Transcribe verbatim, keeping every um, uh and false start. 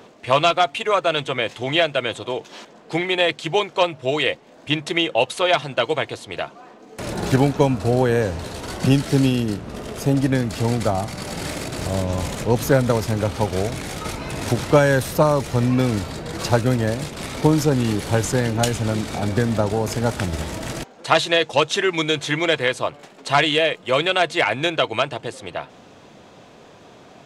변화가 필요하다는 점에 동의한다면서도 국민의 기본권 보호에 빈틈이 없어야 한다고 밝혔습니다. 기본권 보호에 빈틈이 생기는 경우가 어, 없어야 한다고 생각하고 국가의 수사 권능 작용에 혼선이 발생해서는 안 된다고 생각합니다. 자신의 거취를 묻는 질문에 대해선 자리에 연연하지 않는다고만 답했습니다.